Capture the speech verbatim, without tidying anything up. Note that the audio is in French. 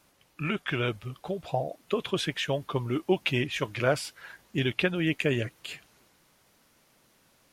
Le club comprend d'autres sections comme le hockey sur glace et le canoë-kayak.